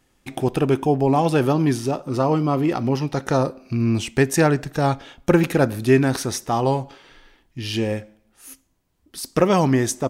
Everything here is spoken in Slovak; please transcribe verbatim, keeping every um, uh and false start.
quarterbackov bol naozaj veľmi zaujímavý a možno taká špecialitka. Prvýkrát v dejinách sa stalo, že z prvého miesta